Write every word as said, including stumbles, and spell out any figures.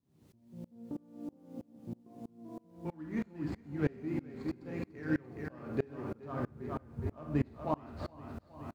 Well, we're using these U A Vs to take aerial uh, digital photography of these plots.